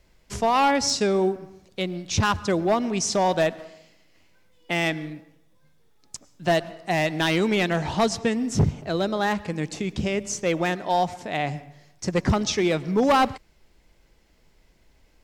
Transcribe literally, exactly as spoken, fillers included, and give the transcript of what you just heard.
Far, so in chapter one, we saw that um, that uh, Naomi and her husband, Elimelech, and their two kids, they went off uh, to the country of Moab.